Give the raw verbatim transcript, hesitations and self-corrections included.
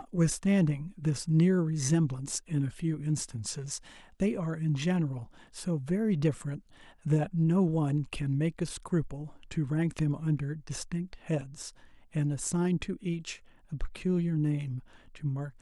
Notwithstanding this near resemblance in a few instances, they are in general so very different that no one can make a scruple to rank them under distinct heads, and assign to each a peculiar name to mark